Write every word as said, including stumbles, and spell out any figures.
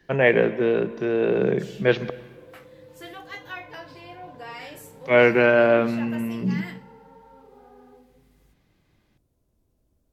maneira de, de mesmo so look at our caldero, guys. Para um,